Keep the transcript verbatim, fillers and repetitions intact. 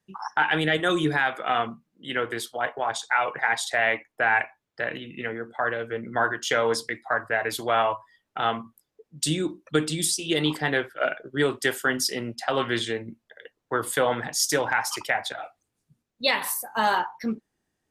I mean, I know you have, um, you know, this whitewashed out hashtag that, that you, you know, you're part of, and Margaret Cho is a big part of that as well. Um, do you, but do you see any kind of uh, real difference in television where film has, still has to catch up? Yes, uh, com